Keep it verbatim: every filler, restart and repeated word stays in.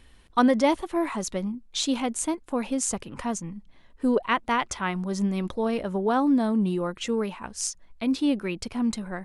On the death of her husband, she had sent for his second cousin, who at that time was in the employ of a well-known New York jewelry house, and he agreed to come to her.